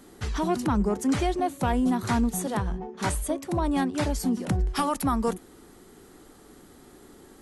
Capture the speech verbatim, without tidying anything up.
Հաղորդման գործընկերն է Ֆայինա խանութ սրահը, հասցե Թումանյան երեսունյոթ։ Հաղորդման գործ